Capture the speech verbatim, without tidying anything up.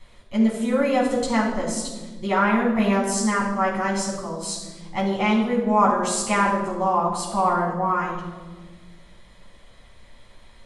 In the fury of the tempest, the iron bands snapped like icicles, and the angry waters scattered the logs far and wide.